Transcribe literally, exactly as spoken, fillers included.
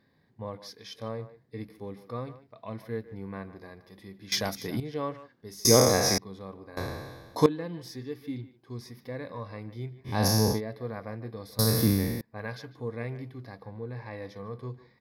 مارکس اشتاین، اریک ولفگانگ و آلفرد نیومن بودند که توی پیشرفت این ژانر بسیار تاثیرگذار بودند. کلاً موسیقی فیلم توصیفگر آهنگین از موقعیت و روند داستان فیلم و نقش پررنگی تو تکامل هیجانات و